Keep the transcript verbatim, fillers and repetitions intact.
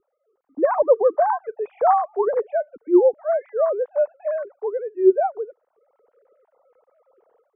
Now that we're back at the shop, we're going to check the fuel pressure on this S ten. We're going to do that with